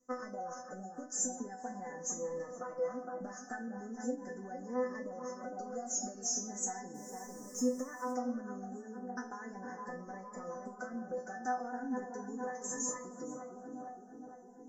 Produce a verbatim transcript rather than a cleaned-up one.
adalah pengikut setiap penghasilan pada, bahkan mungkin keduanya adalah petugas dari Singasari. Kita akan menunggu apa yang akan mereka lakukan, berkata orang bertubuh raksasa itu.